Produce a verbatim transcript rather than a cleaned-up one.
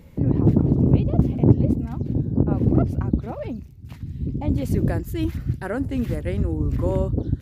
We have cultivated at least now our crops are growing. And as you can see, I don't think the rain will go